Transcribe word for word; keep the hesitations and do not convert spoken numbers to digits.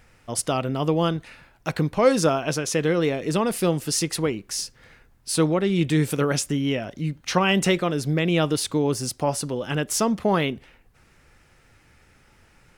I'll start another one. A composer, as I said earlier, is on a film for six weeks. So what do you do for the rest of the year? You try and take on as many other scores as possible. And at some point,